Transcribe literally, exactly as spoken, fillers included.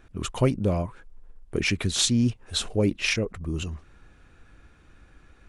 It was quite dark, but she could see his white shirt bosom.